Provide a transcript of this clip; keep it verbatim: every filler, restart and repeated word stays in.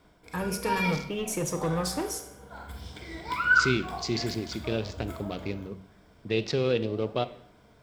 ¿Ha visto en las noticias o conoces? Sí, sí, sí, sí, sí que las están combatiendo. De hecho, en Europa